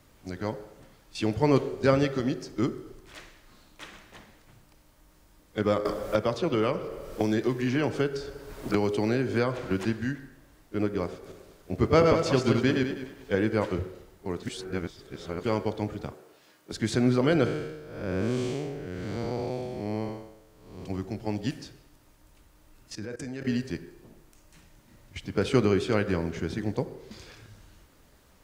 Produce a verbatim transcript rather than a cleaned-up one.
D'accord? Si on prend notre dernier commit, E, et ben, à partir de là, on est obligé en fait de retourner vers le début de notre graphe. On ne peut pas partir de B et aller vers E. Pour le truc, ça sera super important plus tard. Parce que ça nous emmène à... On veut comprendre Git, c'est l'atteignabilité. Je n'étais pas sûr de réussir à le dire, donc je suis assez content.